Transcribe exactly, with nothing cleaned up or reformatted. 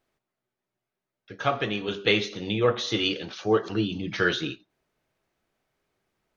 The company was based in New York City and Fort Lee, New Jersey.